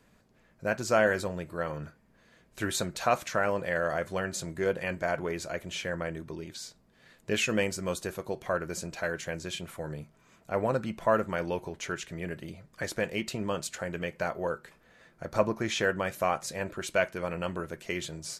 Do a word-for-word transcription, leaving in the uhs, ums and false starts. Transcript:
That desire has only grown. Through some tough trial and error, I've learned some good and bad ways I can share my new beliefs. This remains the most difficult part of this entire transition for me. I want to be part of my local church community. I spent eighteen months trying to make that work. I publicly shared my thoughts and perspective on a number of occasions.